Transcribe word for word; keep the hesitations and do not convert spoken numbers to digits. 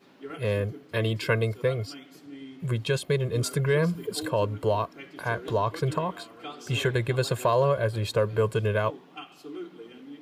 and any trending things. We just made an Instagram. It's called Block at Blocks and Talks. Be sure to give us a follow as we start building it out.